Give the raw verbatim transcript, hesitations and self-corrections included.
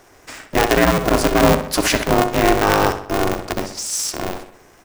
Já tady jenom rozebral, co všechno je na, tedy s